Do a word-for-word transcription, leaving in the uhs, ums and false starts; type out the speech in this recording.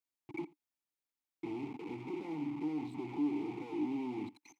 Est-ce que tu as un plan de secours au cas où